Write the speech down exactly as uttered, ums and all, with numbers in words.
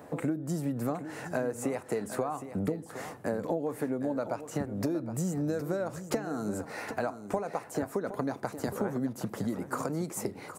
Le dix-huit vingt, euh, c'est R T L Soir, donc euh, on refait le monde à partir de dix-neuf heures quinze. Alors pour la partie info, la première partie info, vous multipliez les chroniques, c'est